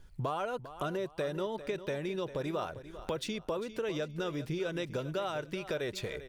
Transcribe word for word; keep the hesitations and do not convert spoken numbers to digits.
બાળક અને તેનો કે તેણીનો પરિવાર પછી પવિત્ર યજ્ઞ વિધિ અને ગંગા આરતી કરે છે.